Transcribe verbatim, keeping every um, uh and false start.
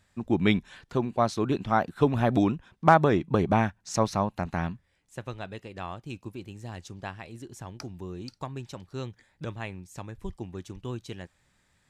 của mình thông qua số điện thoại không hai bốn ba bảy bảy ba sáu sáu tám tám. Dạ vâng ạ, bên cạnh đó thì quý vị thính giả chúng ta hãy giữ sóng cùng với Quang Minh Trọng Khương, đồng hành sáu mươi phút cùng với chúng tôi trên là